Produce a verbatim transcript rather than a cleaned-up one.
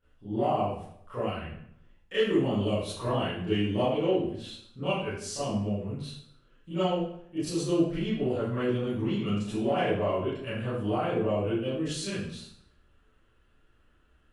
Love crime. Everyone loves crime. They love it always, not at some moment. You know, it's as though people have made an agreement to lie about it and have lied about it ever since.